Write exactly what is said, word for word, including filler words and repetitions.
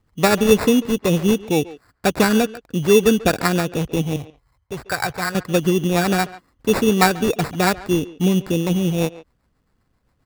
وادی سندھ کی تہذیب کو اچانک جوبن پر آنا کہتے ہیں۔ اس کا اچانک وجود میں آنا کسی مادی اسباب سے ممکن نہیں ہے۔